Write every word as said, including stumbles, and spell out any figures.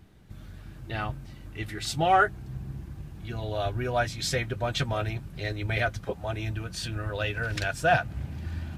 Now, if you're smart, you'll uh, realize you saved a bunch of money, and you may have to put money into it sooner or later, and that's that.